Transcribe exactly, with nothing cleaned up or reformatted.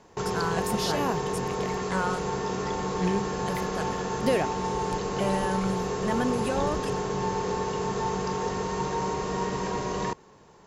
Ja, jag försöker så mycket. Ja, mm. jag fattar. Du då? Um, nej men jag...